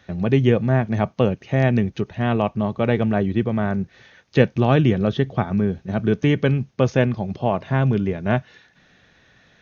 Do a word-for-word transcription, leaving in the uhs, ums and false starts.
ไม่ได้เยอะมากนะครับเปิดแค่ หนึ่งจุดห้า ล็อตเนาะก็ได้กำไรอยู่ที่ประมาณเจ็ดร้อยเหรียญเราเช็คขวามือนะครับหรือตีเป็นเปอร์เซ็นต์ของพอร์ต ห้าหมื่น เหรียญนะ